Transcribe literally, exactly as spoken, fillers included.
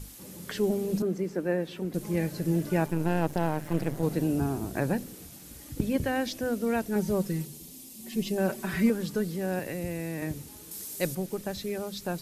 Kështu mund të nxjisë edhe shumë të tjerë që mund të japin dhe ata kontributin e vet. Jeta është dhuratë nga Zoti. Kështu që ajo çdo gjë e e bukur ta shijosh, ta